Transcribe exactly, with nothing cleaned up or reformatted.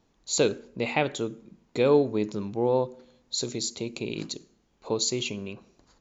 So they have to go with more sophisticated positioning.